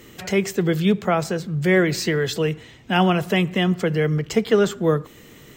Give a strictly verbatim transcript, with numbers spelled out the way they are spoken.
takes the review process very seriously, and I want to thank them for their meticulous work.